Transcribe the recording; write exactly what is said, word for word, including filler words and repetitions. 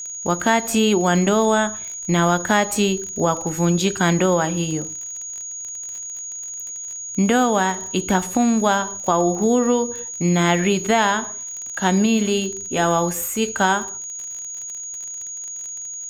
wakati wa ndoa na wakati wa kuvunjika ndoa hiyo. Ndoa itafungwa kwa uhuru na ridhaa kamili ya wahusika